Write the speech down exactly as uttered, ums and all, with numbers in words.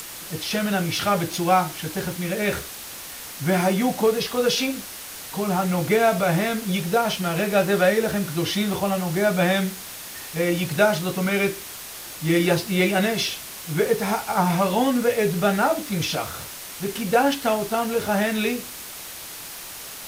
את שמן המשחה בצורה שתכף נראה איך. והיו קודש קודשים, כל הנוגע בהם יקדש, מהרגע הזה ואילך הם קדושים, וכל הנוגע בהם יקדש, זאת אומרת ייענש. ואת האהרון ואת בניו תמשך, וקידשת אותם לכהן לי.